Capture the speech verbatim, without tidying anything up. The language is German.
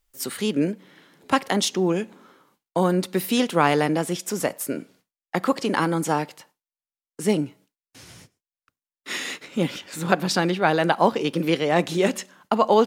zufrieden, packt einen Stuhl und befiehlt Rylander, sich zu setzen. Er guckt ihn an und sagt, sing. Ja, so hat wahrscheinlich Rylander auch irgendwie reagiert, aber Old